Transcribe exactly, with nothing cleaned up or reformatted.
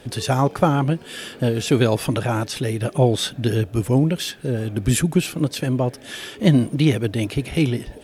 de zaal kwamen, uh, zowel van de raadsleden als de bewoners, uh, de bezoekers van het zwembad. En die hebben denk ik hele